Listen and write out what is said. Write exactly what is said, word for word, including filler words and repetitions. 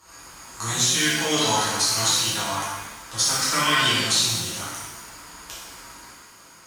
群衆行動で恐ろしいのはどさくさマギーの真理だ。